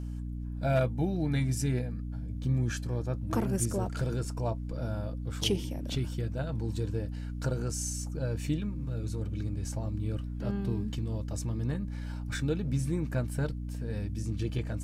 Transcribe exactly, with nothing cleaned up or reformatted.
Бул негизи ким уюштуруп атат? Кыргыз клуб. Кыргыз клуб Чехияда. Чехияда. Бул жерде кыргыз фильм, өзүңөр билгендей Салам Нью-Йорк аттуу кино тасма менен. Ошондой эле биздин концерт, биздин жеке концерт